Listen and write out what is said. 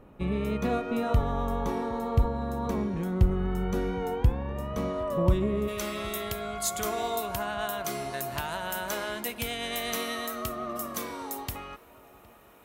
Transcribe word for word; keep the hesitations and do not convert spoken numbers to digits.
Up yonder, we'll stroll hand in hand again.